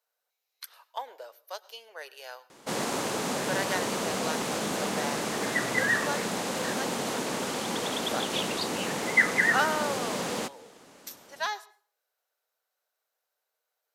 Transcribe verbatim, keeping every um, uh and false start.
On the fucking radio. But I gotta get that black one so bad. Fucking. Oh! Did I?